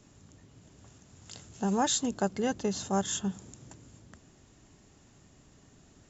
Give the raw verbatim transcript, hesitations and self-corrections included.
домашние котлеты из фарша